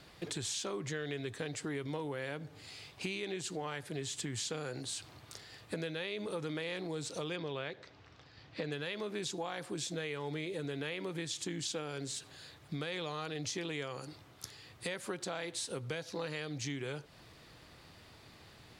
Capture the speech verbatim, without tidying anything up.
to sojourn in the country of Moab, he and his wife and his two sons. And the name of the man was Elimelech, and the name of his wife was Naomi, and the name of his two sons, Mahlon and Chilion, Ephrathites of Bethlehem, Judah.